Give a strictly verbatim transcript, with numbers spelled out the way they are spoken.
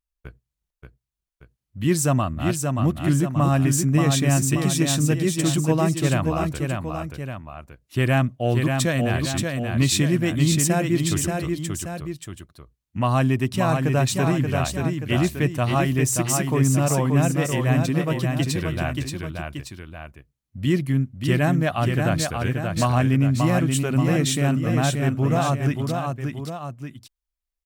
Bir zamanlar, bir zamanlar Mutgüllük zaman, Mahallesi'nde yaşayan sekiz yaşında bir çocuk olan Kerem vardı. Kerem vardı. Kerem vardı. Kerem oldukça enerjik, neşeli ve iyimser bir çocuktu. bir çocuktu. Mahalledeki arkadaşları İbrahim, Elif ve Taha ile sık sık oyunlar oynar ve eğlenceli vakit geçirirlerdi. Bir gün bir Kerem gün, ve arkadaşları, arkadaşları mahallenin diğer uçlarında yaşayan Ömer ve Bura adlı iki